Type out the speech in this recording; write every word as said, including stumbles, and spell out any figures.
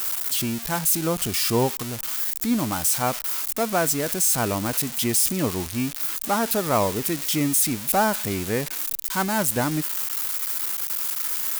چی تحصیلات و شغل، دین و مذهب و وضعیت سلامت جسمی و روحی و حتی روابط جنسی و غیره همه از دم